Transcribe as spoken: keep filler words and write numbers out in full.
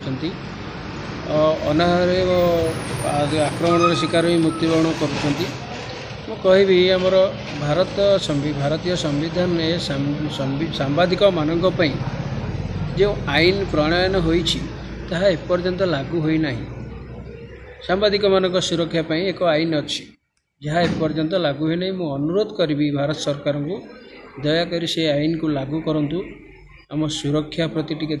अनाहारे आक्रमण शिकार भी मृत्युवरण करी आमर भारत भारतीय संविधान में सांबादिक मानक जो आईन प्रणयन होईछि ताहा एपर्यंत लागू होई नाही। सांबादिक मानक सुरक्षा पई एक आईन अछि जहाँ एपर्यंत लागू होई नाही। मु अनुरोध करी भारत सरकार को दयाकरी से आईन को लागू करंतु आम सुरक्षा प्रति टिके